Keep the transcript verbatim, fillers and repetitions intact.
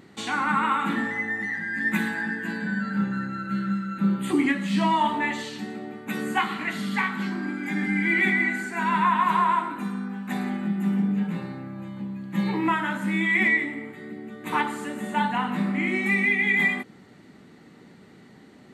توی جامش زهر شک میریزم، من از این حدس زدم